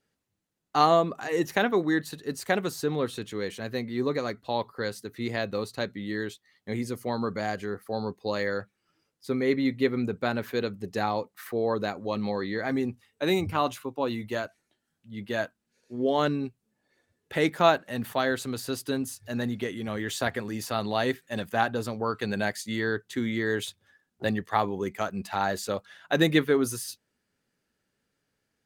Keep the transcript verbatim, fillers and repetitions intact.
Um, I it's kind of a weird sit it's kind of a similar situation. I think you look at, like, Paul Chryst, if he had those type of years, you know, he's a former Badger, former player, so maybe you give him the benefit of the doubt for that one more year. I mean, I think in college football, you get you get one pay cut and fire some assistants, and then you get, you know, your second lease on life, and if that doesn't work in the next year, two years, then you're probably cutting ties. So, I think if it was this